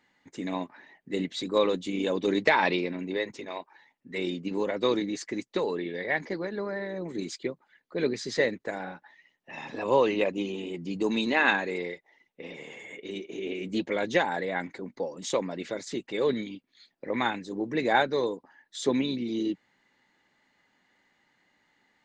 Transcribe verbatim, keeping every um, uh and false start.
diventino degli psicologi autoritari, che non diventino dei divoratori di scrittori, perché anche quello è un rischio, quello che si senta eh, la voglia di, di dominare eh, e, e di plagiare anche un po', insomma, di far sì che ogni romanzo pubblicato somigli